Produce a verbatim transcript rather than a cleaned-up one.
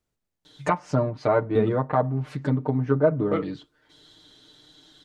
indicação, sabe? Aí eu acabo ficando como jogador mesmo.